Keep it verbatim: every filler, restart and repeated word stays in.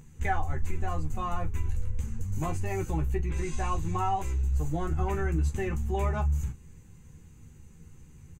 Check out our two thousand five Mustang with only fifty-three thousand miles. It's a one owner in the state of Florida.